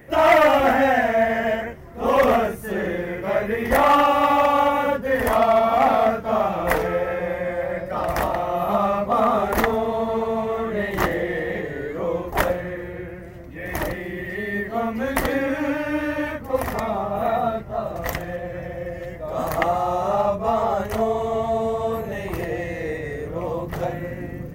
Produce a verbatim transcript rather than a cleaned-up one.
है तो असगर याद आता है। कहाँ बानों ने ये रोकर यही गम दिल को खाता है। कहाँ बानों ने ये रोकर